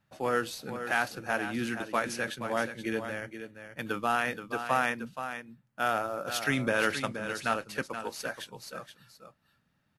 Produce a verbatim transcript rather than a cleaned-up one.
softwares in the past have had a user-defined section where I can get in there and define define uh, a stream bed or something that's not a typical section. So